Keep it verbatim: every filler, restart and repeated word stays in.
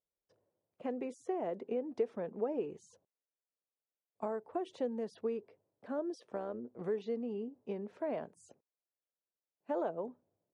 can be said in different ways. Our question this week comes from Virginie in France. Hello,